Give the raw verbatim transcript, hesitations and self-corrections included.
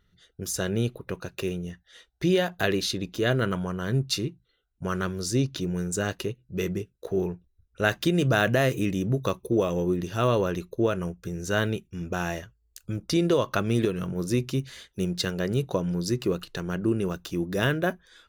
msanii kutoka Kenya. Pia alishirikiana na mwananchi mwanamuziki mwenzake Bebe Cool. Lakini baadaye iliibuka kuwa wawili hawa walikuwa na upinzani mbaya. Mtindo wa Chameleone wa muziki ni mchanganyiko wa muziki wa kitamaduni wa Kiuganda,